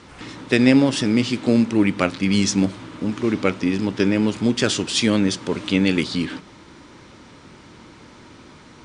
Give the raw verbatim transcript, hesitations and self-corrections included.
Tenemos en México un pluripartidismo, un pluripartidismo, tenemos muchas opciones por quién elegir.